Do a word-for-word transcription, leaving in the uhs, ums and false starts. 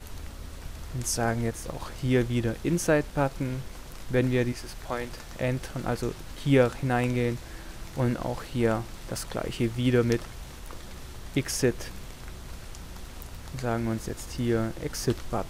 und sagen jetzt auch hier wieder Inside Button, wenn wir dieses Point entern, also hier hineingehen, und auch hier das gleiche wieder mit Exit. Wir sagen uns jetzt hier Exit Button.